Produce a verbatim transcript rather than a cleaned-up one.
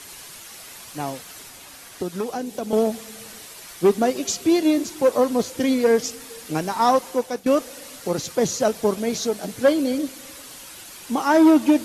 Now, tudluan ta mo, with my experience for almost three years, nga na-out ko kadyot for special formation and training, maayo gyud